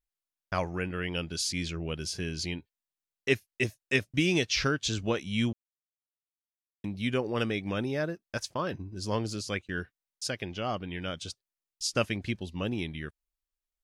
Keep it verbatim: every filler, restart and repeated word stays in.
how rendering unto Caesar what is his. You know, if if if being a church is what you and you don't want to make money at it, that's fine, as long as it's like your second job and you're not just stuffing people's money into your.